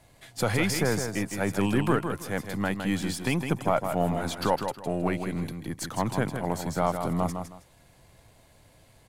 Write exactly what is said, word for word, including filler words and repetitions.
So he says it's a deliberate attempt to make users think the platform has dropped or weakened its content policies after months.